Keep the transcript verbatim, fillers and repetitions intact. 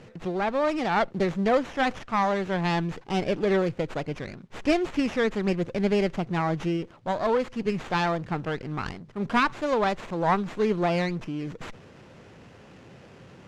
It's leveling it up, there's no stretched collars or hems, and it literally fits like a dream. Skims t-shirts are made with innovative technology while always keeping style and comfort in mind. From crop silhouettes to long sleeve layering tees,